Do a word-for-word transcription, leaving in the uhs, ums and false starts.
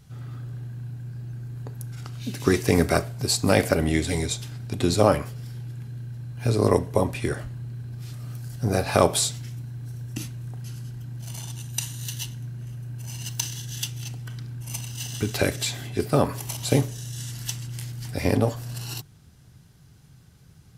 The great thing about this knife that I'm using is the design. It has a little bump here, and that helps protect your thumb. See? The handle.